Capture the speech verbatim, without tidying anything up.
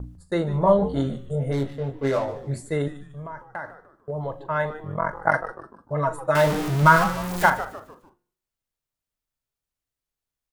say monkey in Haitian Creole. You say macaque. One more time, macaque. One last time, macaque.